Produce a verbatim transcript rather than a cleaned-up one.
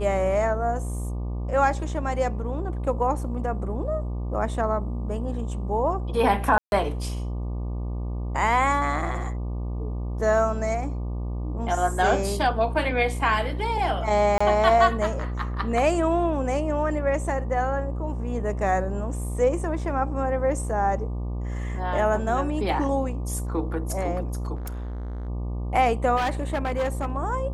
elas. Eu acho que eu chamaria a Bruna, porque eu gosto muito da Bruna. Eu acho ela bem gente boa. E a Claudete. Ah, então, né? Não ela sei. Não te chamou pro aniversário dela. É, nem, nenhum, nenhum aniversário dela ela me convida, cara. Não sei se eu vou chamar pro meu aniversário. Ah, ela não me piada. inclui. Desculpa, desculpa, é. desculpa. É, então eu acho que eu chamaria a sua mãe.